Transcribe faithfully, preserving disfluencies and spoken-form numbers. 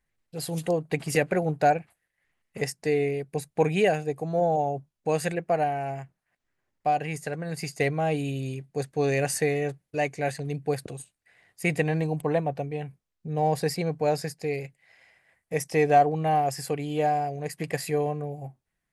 asunto, te quisiera preguntar, este, pues por guías de cómo puedo hacerle para, para registrarme en el sistema y pues poder hacer la declaración de impuestos sin tener ningún problema también. No sé si me puedas, este, este, dar una asesoría, una explicación o...